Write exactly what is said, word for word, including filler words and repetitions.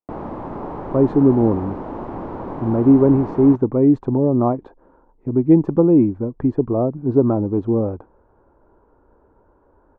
place in the morning, and maybe when he sees the blaze tomorrow night, he'll begin to believe that Peter Blood is a man of his word.